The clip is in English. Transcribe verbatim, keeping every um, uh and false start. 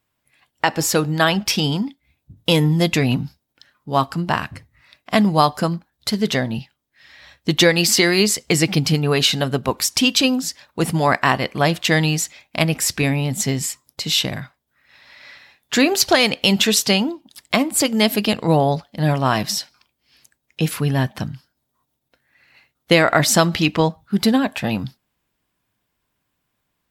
Episode nineteen, In the Dream. Welcome back, and welcome to The Journey. The Journey series is a continuation of the book's teachings with more added life journeys and experiences to share. Dreams play an interesting and significant role in our lives, if we let them. There are some people who do not dream.